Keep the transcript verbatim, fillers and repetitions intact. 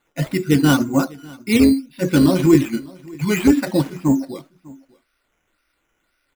est-ce qu'il est présent en moi, et simplement jouer le jeu. Jouer le jeu, ça consiste en quoi?